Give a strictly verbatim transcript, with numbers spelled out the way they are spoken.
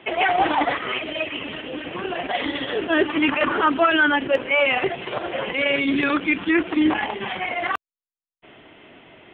Ah, c'est les quatre symboles l'un d'un côté et il est au cul-cul.